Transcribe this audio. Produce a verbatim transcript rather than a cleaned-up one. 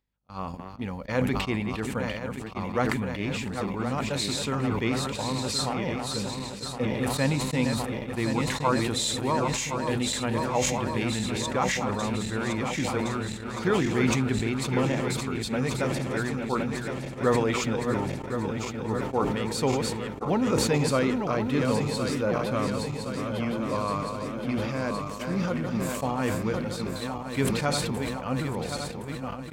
uh, you know, advocating different uh, recommendations that were not necessarily based on the science. And, and if anything, they would try to squelch any kind of healthy debate and discussion around the very issues that were clearly raging debates among experts. And I think that's a very important revelation that the revelation report makes. So one of the things I, I did notice is that um, you uh, you had three hundred five witnesses give testimony under oath.